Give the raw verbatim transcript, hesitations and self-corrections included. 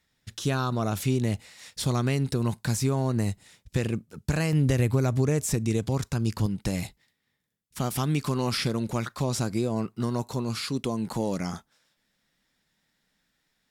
cerchiamo alla fine solamente un'occasione per prendere quella purezza e dire portami con te, Fa, fammi conoscere un qualcosa che io non ho conosciuto ancora.